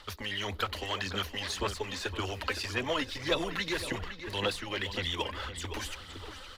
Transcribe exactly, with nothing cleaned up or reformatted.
millions quatre-vingt-dix-neuf mille soixante-dix-sept euros précisément et qu'il y a obligation d'en assurer l'équilibre. Ce postulat